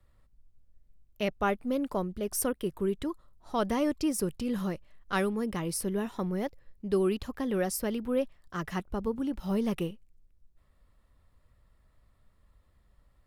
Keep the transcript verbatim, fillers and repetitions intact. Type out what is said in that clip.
Apartment কমপ্লেক্সৰ কেঁকুৰিটো সদায় অতি জটিল হয় আৰু মই গাড়ী চলোৱাৰ সময়ত দৌৰি থকা ল'ৰা ছোৱালীবোৰে আঘাত পাব বুলি ভয় লাগে।